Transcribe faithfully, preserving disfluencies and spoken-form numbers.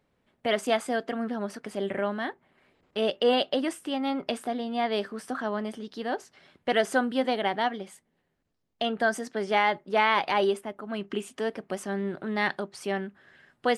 pero sí hace otro muy famoso que es el Roma. Eh, eh, ellos tienen esta línea de justo jabones líquidos, pero son biodegradables. Entonces, pues ya, ya ahí está como implícito de que pues son una opción, pues